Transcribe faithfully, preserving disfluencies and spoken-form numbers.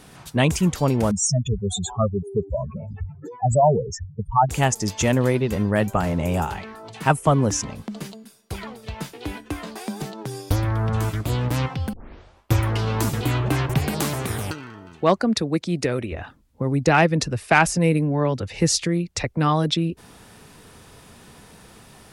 nineteen twenty-one Center versus Harvard football game. As always, the podcast is generated and read by an A I. Have fun listening. Welcome to Wikidodia, where we dive into the fascinating world of history, technology,